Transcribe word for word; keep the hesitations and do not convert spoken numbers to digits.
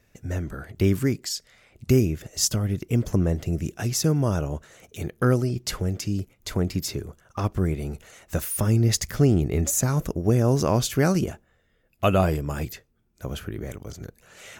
member Dave Reeks. Dave started implementing the I S O model in early twenty twenty-two, operating the Finest Clean in South Wales, Australia. And I, mate. That was pretty bad, wasn't it?